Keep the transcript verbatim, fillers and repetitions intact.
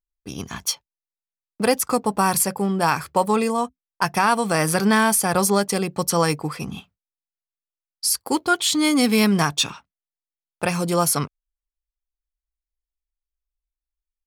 pínať. Vrecko po pár sekundách povolilo a kávové zrná sa rozleteli po celej kuchyni. Skutočne neviem na čo. Prehodila som